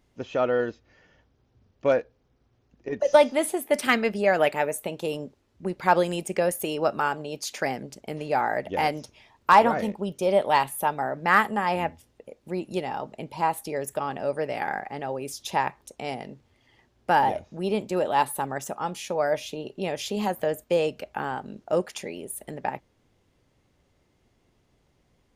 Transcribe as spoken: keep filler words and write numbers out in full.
the shutters, but it's... But, like, this is the time of year, like, I was thinking we probably need to go see what Mom needs trimmed in the yard. Yes. And I don't right. think we did it last summer. Matt and I have, re, you know, in past years gone over there and always checked in. But yes. we didn't do it last summer, so I'm sure she, you know, she has those big um, oak trees in the back.